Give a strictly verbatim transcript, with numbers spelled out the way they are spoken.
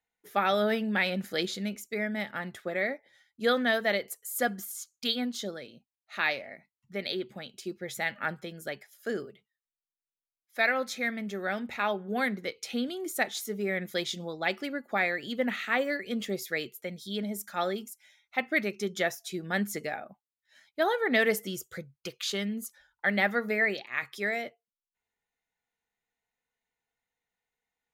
following my inflation experiment on Twitter, you'll know that it's substantially higher than eight point two percent on things like food. Federal Chairman Jerome Powell warned that taming such severe inflation will likely require even higher interest rates than he and his colleagues had predicted just two months ago. Y'all ever notice these predictions are never very accurate?